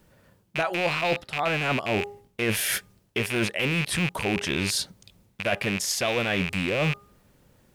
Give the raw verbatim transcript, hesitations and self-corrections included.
that will help Tottenham out. If if there's any two coaches that can sell an idea